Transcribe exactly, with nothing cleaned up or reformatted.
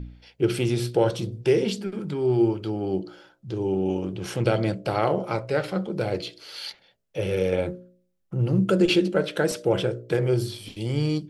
Eu fiz esporte desde do, do, do, do, do fundamental até a faculdade. É, Nunca deixei de praticar esporte até meus vinte